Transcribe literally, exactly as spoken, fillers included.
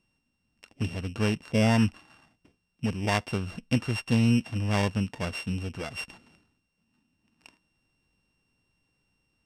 We had a great forum with lots of interesting and relevant questions addressed.